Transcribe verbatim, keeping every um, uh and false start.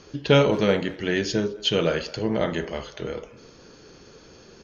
Gitter oder ein Gebläse zur Erleichterung angebracht werden.